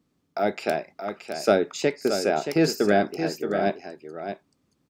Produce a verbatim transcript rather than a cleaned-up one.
Okay, okay. So check this so out. Check Here's this the ramp out. Here's the ramp right? behavior, right?